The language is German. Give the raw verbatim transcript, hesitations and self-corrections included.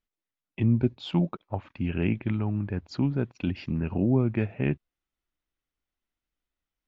In Bezug auf die Regelung der zusätzlichen Ruhegehälter